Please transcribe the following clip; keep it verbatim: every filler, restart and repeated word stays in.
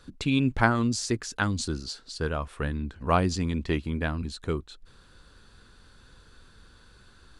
Teen pounds six ounces, said our friend, rising and taking down his coat.